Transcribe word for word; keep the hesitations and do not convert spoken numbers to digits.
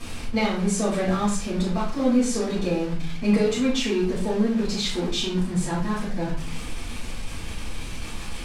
Now his sovereign asked him to buckle on his sword again and go to retrieve the fallen British fortune from South Africa.